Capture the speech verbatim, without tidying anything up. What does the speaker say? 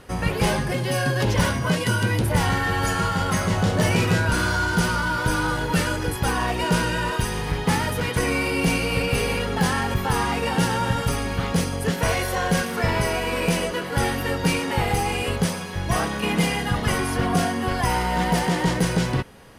But you can do the job while you're in town. Later on, we'll conspire as we dream by the fire to face unafraid the plans that we made, walking in a winter wonderland.